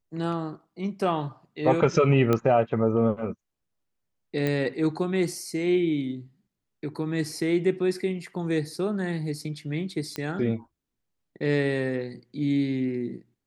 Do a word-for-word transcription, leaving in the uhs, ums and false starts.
Não, então, Qual eu, que é o seu nível, você acha, mais ou menos? é, eu comecei, eu comecei depois que a gente conversou, né, recentemente esse ano, Sim. é, e